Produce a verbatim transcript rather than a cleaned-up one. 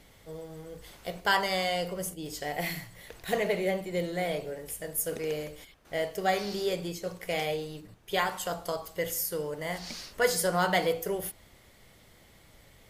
Mm, è pane, come si dice? Pane per i denti dell'ego, nel senso che eh, tu vai lì e dici ok, piaccio a tot persone, poi ci sono, vabbè, le truffe